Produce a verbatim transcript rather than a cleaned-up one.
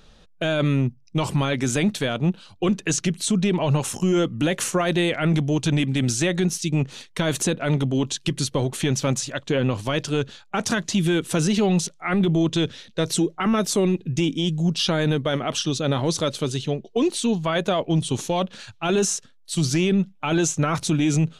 ähm, nochmal gesenkt werden. Und es gibt zudem auch noch frühe Black Friday-Angebote. Neben dem sehr günstigen Kfz-Angebot gibt es bei Hook vierundzwanzig aktuell noch weitere attraktive Versicherungsangebote. Dazu Amazon Punkt de Gutscheine beim Abschluss einer Hausratsversicherung und so weiter und so fort. Alles zu sehen, alles nachzulesen